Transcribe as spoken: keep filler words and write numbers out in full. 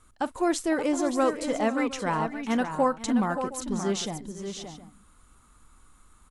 Of course, there of is course, a rope to every trap and a cork to mark its position.